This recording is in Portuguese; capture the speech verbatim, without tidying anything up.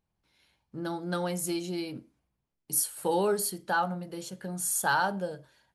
não, não exige esforço e tal, não me deixa cansada.